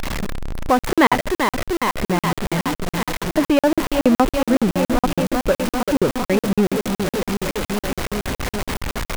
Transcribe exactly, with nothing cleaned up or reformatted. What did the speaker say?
What's the matter? The matter? The matter? The matter? As the others came up, screaming, but full of great news.